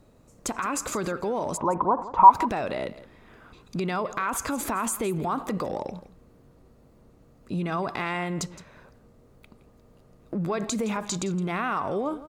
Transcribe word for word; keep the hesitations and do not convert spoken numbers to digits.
to ask for their goals. Like, let's talk about it. You know, ask how fast they want the goal. You know, and what do they have to do now